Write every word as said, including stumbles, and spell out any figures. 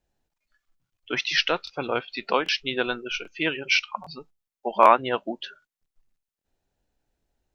Durch die Stadt verläuft die deutsch-niederländische Ferienstraße Oranje-Route.